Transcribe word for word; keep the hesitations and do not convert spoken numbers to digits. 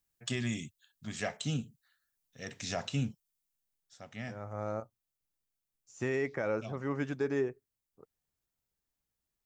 Aquele do Jaquim, Eric Jaquim, sabe quem é? Aham. Sei, cara, eu já Então, vi o vídeo dele.